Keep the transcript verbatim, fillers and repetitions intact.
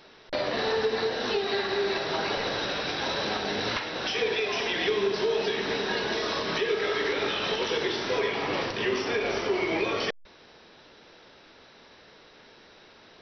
dziewięć milionów złotych. Wielka wygrana może być twoja. Już teraz kumulacja.